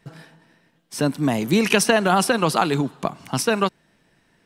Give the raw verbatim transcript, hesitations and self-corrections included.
sänt mig. Vilka sänder? Han sänder oss allihopa. Han sänder oss